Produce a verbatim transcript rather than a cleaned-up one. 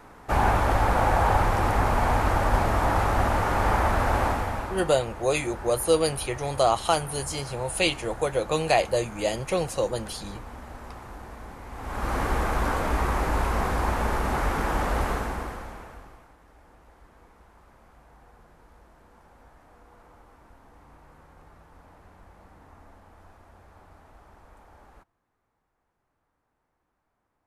日本国语国字问题中的汉字进行废止或者更改的语言政策问题。